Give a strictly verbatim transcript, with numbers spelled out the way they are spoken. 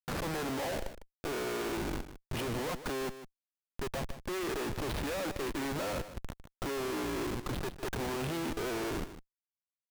personnellement, euh, je vois que cet aspect social et humain que, que cette technologie euh,